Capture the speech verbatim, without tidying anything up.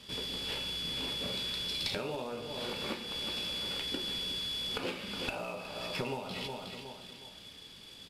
Come on. Uh, come on, come on, come on.